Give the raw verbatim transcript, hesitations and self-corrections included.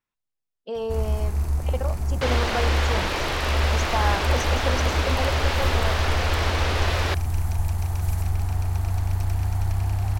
Eh, pero sí tenemos varias opciones. Está, pues, esto lo estoy explicando